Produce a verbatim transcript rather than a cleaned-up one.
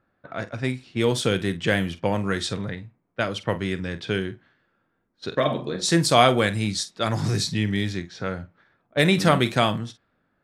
I, I think he also did James Bond recently. That was probably in there too. So Probably. Since I went, he's done all this new music. So anytime mm. he comes,